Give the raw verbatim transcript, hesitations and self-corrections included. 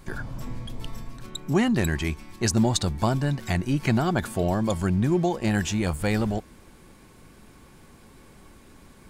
Wind energy is the most abundant and economic form of renewable energy available.